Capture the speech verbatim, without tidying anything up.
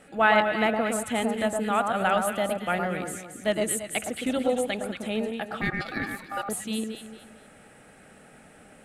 while Mac O S ten does not allow static binaries, that is, executables that contain a